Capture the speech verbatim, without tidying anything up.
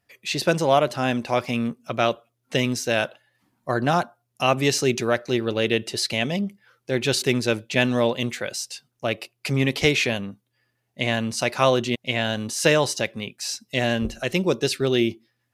she spends a lot of time talking about things that are not obviously directly related to scamming. They're just things of general interest, like communication and psychology and sales techniques. And I think what this really